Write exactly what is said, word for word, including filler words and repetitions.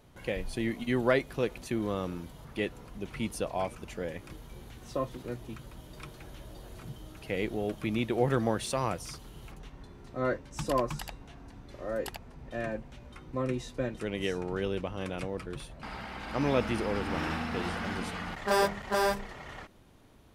Okay, so you you right click to um get the pizza off the tray. The sauce is empty. Okay, well we need to order more sauce. Alright, sauce. Alright, add. Money spent. We're gonna get really behind on orders. I'm gonna let these orders run because I'm just